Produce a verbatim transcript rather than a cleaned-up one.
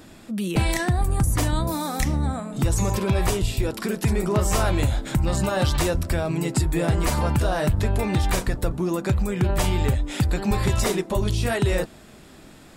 Бит. Я смотрю на вещи открытыми глазами, но знаешь, детка, мне тебя не хватает. Ты помнишь, как это было, как мы любили, как мы хотели, получали.